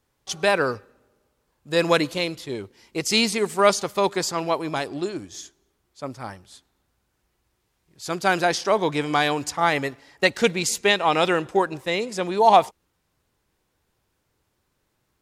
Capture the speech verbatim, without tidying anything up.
better than what he came to. It's easier for us to focus on what we might lose sometimes. Sometimes I struggle giving my own time and that could be spent on other important things, and we all have